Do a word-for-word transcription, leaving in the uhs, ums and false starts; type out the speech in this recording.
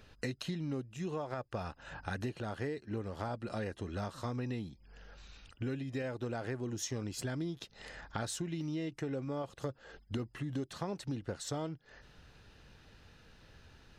et qu'il ne durera pas, a déclaré l'honorable Ayatollah Khamenei. Le leader de la révolution islamique a souligné que le meurtre de plus de trente mille personnes